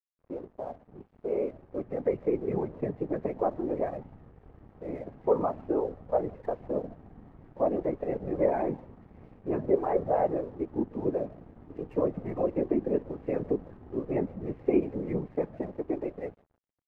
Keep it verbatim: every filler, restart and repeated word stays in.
eh, oitenta e seis mil oitocentos e cinquenta e quatro reais. É, formação, qualificação, quarenta e três mil reais, e as demais áreas de cultura, vinte e oito vírgula oitenta e três por cento, duzentos e seis mil setecentos e setenta e três.